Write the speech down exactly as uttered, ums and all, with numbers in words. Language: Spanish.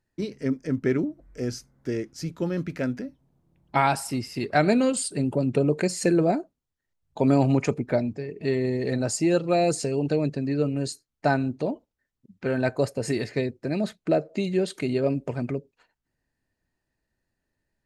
Y en, en Perú, este, sí comen picante. Ah, sí, sí. Al menos en cuanto a lo que es selva, comemos mucho picante. Eh, en la sierra, según tengo entendido, no es tanto, pero en la costa sí. Es que tenemos platillos que llevan, por ejemplo,